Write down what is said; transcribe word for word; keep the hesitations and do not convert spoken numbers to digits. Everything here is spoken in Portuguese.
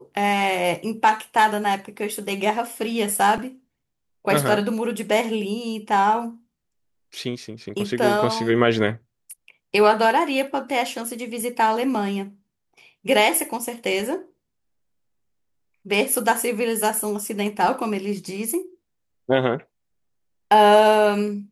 é, impactada na época que eu estudei Guerra Fria, sabe? Com a história Aham. do Muro de Berlim e tal. Sim, sim, sim. Consigo, consigo Então, imaginar. eu adoraria poder ter a chance de visitar a Alemanha. Grécia, com certeza. Berço da civilização ocidental, como eles dizem. Aham.